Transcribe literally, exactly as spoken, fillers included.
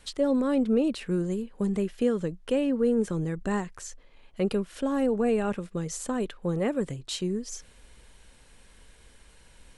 They'll mind me truly when they feel the gay wings on their backs and can fly away out of my sight whenever they choose.